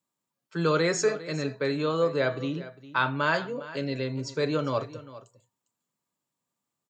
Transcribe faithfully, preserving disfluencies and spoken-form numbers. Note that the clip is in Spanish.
Florecen en el periodo de abril a mayo en el hemisferio norte.